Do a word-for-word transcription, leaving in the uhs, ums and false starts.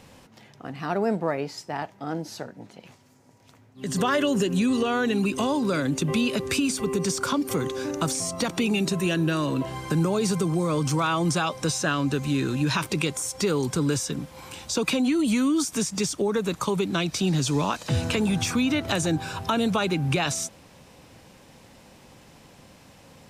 on how to embrace that uncertainty. It's vital that you learn, and we all learn, to be at peace with the discomfort of stepping into the unknown. The noise of the world drowns out the sound of you. You have to get still to listen. So can you use this disorder that COVID nineteen has wrought? Can you treat it as an uninvited guest?